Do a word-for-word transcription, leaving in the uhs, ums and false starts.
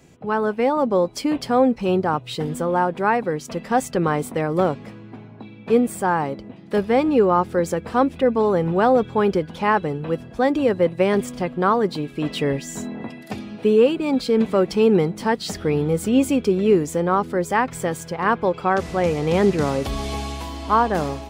While available two-tone paint options allow drivers to customize their look. Inside, the Venue offers a comfortable and well-appointed cabin with plenty of advanced technology features. The eight inch infotainment touchscreen is easy to use and offers access to Apple CarPlay and Android Auto.